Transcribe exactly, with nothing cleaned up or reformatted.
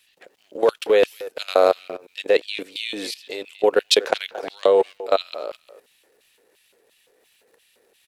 worked with, uh, that you've used in order to kind of grow uh,